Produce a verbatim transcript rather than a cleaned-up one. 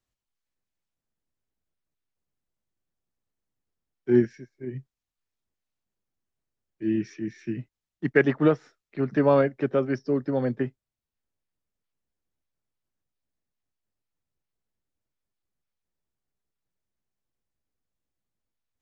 Sí, sí, sí. Sí, sí, sí. ¿Y películas que últimamente, que te has visto últimamente?